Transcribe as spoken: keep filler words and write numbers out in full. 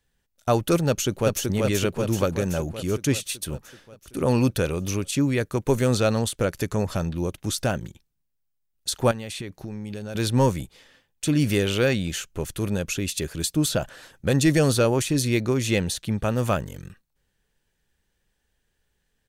Autor na przykład nie bierze pod uwagę nauki o czyśćcu, którą Luter odrzucił jako powiązaną z praktyką handlu odpustami. Skłania się ku milenaryzmowi, czyli wierze, iż powtórne przyjście Chrystusa będzie wiązało się z Jego ziemskim panowaniem.